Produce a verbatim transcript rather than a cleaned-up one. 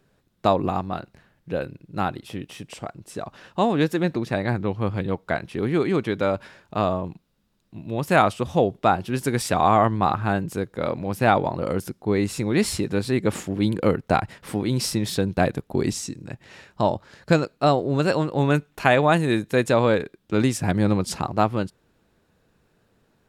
到拉曼人那里去去传教。然后我觉得这边读起来应该很多人会很有感觉，因为因为我觉得呃摩赛亚书后半就是这个小阿尔玛和这个摩赛亚王的儿子归信，我觉得写的是一个福音二代、福音新生代的归信呢。哦，可能呃我们在我们我们台湾其实在教会的历史还没有那么长，大部分